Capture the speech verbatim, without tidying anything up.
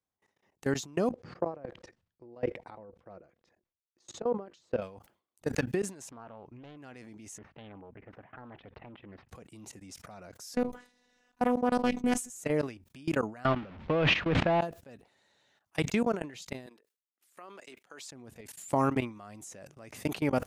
There's no product like our product. So much so that the business model may not even be sustainable because of how much attention is put into these products. So I don't want to like necessarily beat around the bush with that, but I do want to understand from a person with a farming mindset, like thinking about